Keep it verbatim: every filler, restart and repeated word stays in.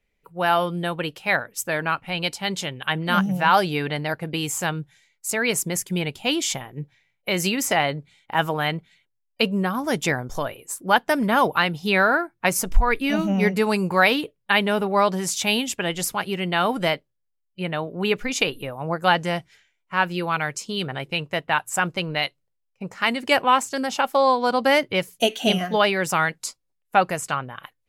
well, nobody cares. They're not paying attention. I'm not mm-hmm. valued. And there could be some serious miscommunication. As you said, Evelyn, acknowledge your employees. Let them know I'm here. I support you. Mm-hmm. You're doing great. I know the world has changed, but I just want you to know that, you know, we appreciate you and we're glad to have you on our team. And I think that that's something that can kind of get lost in the shuffle a little bit if employers aren't focused on that.